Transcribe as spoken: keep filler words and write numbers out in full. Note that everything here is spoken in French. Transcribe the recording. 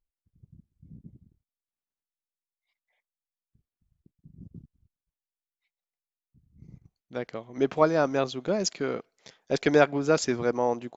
D'accord. Mais pour aller à Merzouga, est-ce que est-ce que Merguza c'est vraiment du